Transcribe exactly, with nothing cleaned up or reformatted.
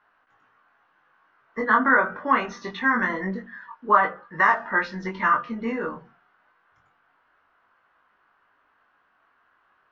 The number of points determined what that person's account can do.